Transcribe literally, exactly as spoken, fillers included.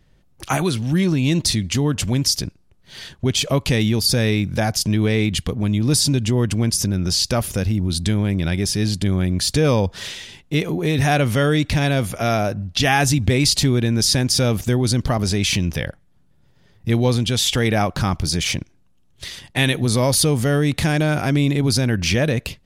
I was really into George Winston, which, okay, you'll say that's new age, but when you listen to George Winston and the stuff that he was doing, and I guess is doing still, it, it had a very kind of uh, jazzy bass to it in the sense of there was improvisation there. It wasn't just straight out composition. And it was also very kind of, I mean, it was energetic,